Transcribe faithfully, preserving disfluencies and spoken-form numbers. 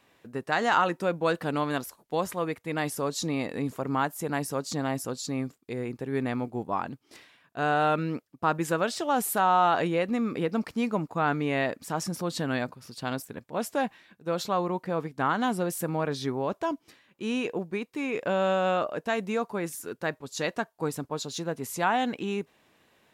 detalja, ali to je boljka novinarskog posla, uvijek ti najsočnije informacije, najsočnije, najsočnije intervjue ne mogu van. Um, pa bi završila sa jednim, jednom knjigom koja mi je sasvim slučajno, iako slučajnosti ne postoje, došla u ruke ovih dana, zove se More života. I u biti uh, taj dio, koji, taj početak koji sam počela čitati je sjajan i